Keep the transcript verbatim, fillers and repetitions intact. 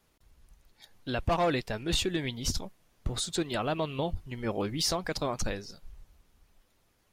La parole est à Monsieur le ministre, pour soutenir l'amendement numéro huit cent quatre-vingt-treize.